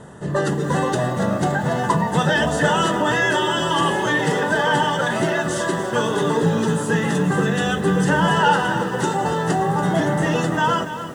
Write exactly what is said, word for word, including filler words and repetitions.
Well, that job went on without a hitch. No losing time. You did not.